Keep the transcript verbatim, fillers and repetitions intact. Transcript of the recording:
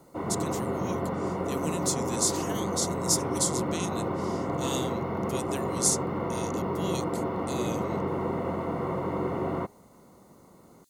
This country walk, they went into this house, and this house was abandoned, um, but there was uh, a book, um,